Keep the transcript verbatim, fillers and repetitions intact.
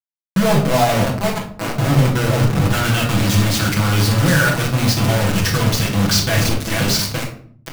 Not enough of these research artists aware of at least of all of the tropes that you expect with this.